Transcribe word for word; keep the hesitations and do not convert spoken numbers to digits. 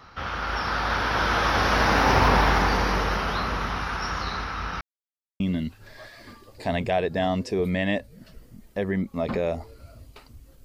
And kind of got it down to a minute every like a